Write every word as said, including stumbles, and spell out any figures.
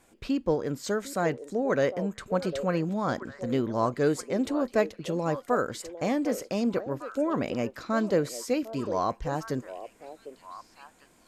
people in Surfside, Florida in twenty twenty-one. The new law goes into effect July first and is aimed at reforming a condo safety law passed in